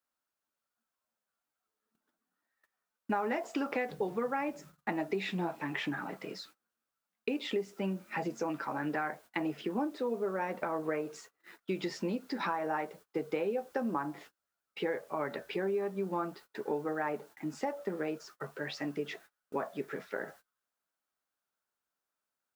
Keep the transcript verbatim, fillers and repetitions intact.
Now let's look at overrides and additional functionalities. Each listing has its own calendar, and if you want to override our rates, you just need to highlight the day of the month or the period you want to override and set the rates or percentage what you prefer.